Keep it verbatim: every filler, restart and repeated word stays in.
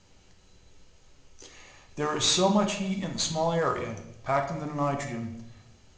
There is so much heat in the small area packed into the nitrogen